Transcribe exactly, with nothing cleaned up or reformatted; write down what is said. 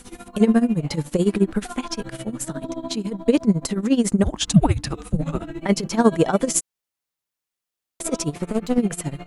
In a moment of vaguely prophetic foresight, she had bidden Therese not to wait up for her, and to tell the others for their doing so.